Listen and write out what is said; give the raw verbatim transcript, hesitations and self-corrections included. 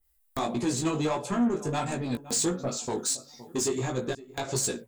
Uh, because, you know, the alternative to not having a surplus, folks, is that you have a deficit.